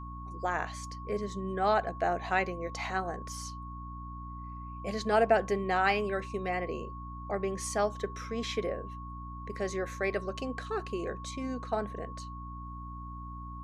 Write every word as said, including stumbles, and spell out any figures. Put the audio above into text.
Last, it is not about hiding your talents. It is not about denying your humanity or being self-depreciative because you're afraid of looking cocky or too confident.